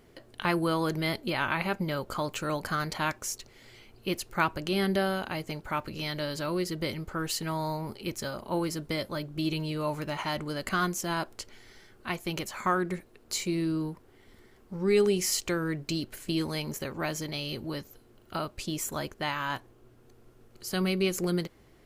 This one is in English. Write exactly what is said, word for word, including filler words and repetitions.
I will admit, yeah, I have no cultural context. It's propaganda. I think propaganda is always a bit impersonal. It's a, always a bit like beating you over the head with a concept. I think it's hard to really stir deep feelings that resonate with a piece like that. So maybe it's limited.